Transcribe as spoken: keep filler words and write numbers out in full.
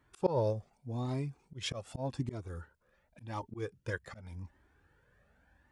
Fall, why, we shall fall together, and outwit their cunning.